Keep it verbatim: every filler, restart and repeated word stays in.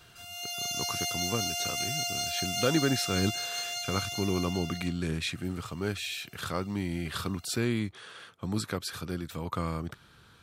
לא כזה כמובן לצערי, של דני בן ישראל, שהלך אתמול לעולמו בגיל שבעים וחמש, אחד מחלוצי המוזיקה הפסיכדלית והרוק